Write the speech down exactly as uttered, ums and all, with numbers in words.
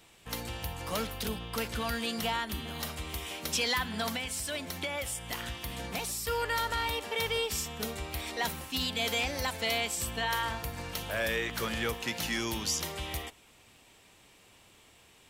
Col trucco e con l'inganno ce l'hanno messo in testa, nessuno ha mai previsto la fine della festa. E con gli occhi chiusi